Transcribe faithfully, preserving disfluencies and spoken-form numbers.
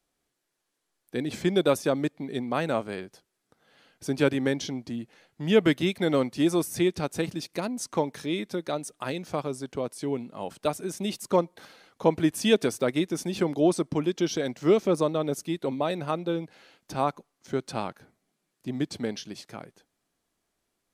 Denn ich finde das ja mitten in meiner Welt. Es sind ja die Menschen, die mir begegnen, und Jesus zählt tatsächlich ganz konkrete, ganz einfache Situationen auf. Das ist nichts Kompliziertes, da geht es nicht um große politische Entwürfe, sondern es geht um mein Handeln Tag für Tag, die Mitmenschlichkeit.